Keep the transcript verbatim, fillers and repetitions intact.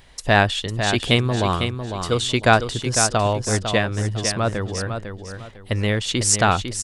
fashion, fashion she came along, she came along till she got till to the stall where Jem and his mother were, and there she stopped,